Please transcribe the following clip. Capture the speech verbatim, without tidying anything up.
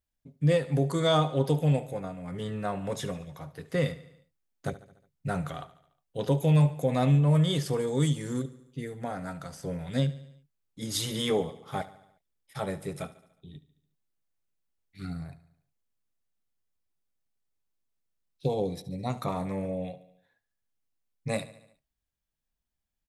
で、僕が男の子なのはみんなもちろん分かってて、だ、なんか、男の子なのにそれを言うっていう、まあなんかそのね、いじりを、はい、されてたっていう。はい。そうですね。なんかあの、ね、